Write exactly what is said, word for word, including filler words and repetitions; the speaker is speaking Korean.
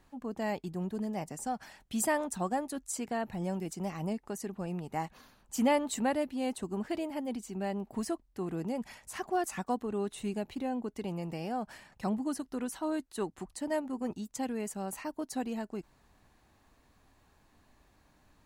보다 이 농도는 낮아서 비상 저감 조치가 발령되지는 않을 것으로 보입니다. 지난 주말에 비해 조금 흐린 하늘이지만 고속도로는 사고와 작업으로 주의가 필요한 곳들이 있는데요. 경부고속도로 서울 쪽 북천안 부근 이 차로에서 사고 처리하고 있고